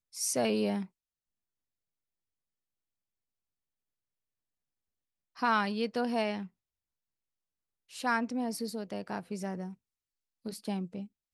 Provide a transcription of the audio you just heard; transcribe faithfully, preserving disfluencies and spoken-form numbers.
सही है। हाँ ये तो है। शांत महसूस होता है काफी ज्यादा उस टाइम पे।